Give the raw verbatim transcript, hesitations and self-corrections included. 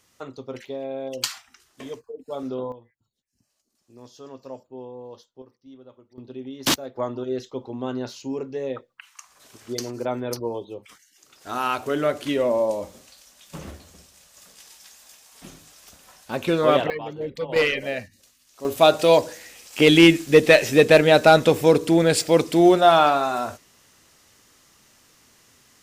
tanto perché io poi quando non sono troppo sportivo da quel punto di vista e quando esco con mani assurde mi viene un gran nervoso. Ah, quello anch'io. Anche io non Poi la alla prendo base del molto torto. bene. Col fatto che lì dete- si determina tanto fortuna e sfortuna.